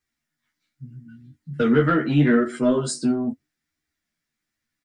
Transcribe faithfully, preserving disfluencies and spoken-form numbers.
The River Eder flows through